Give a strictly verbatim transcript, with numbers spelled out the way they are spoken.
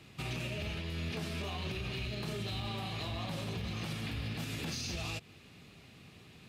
Falling in love. Shot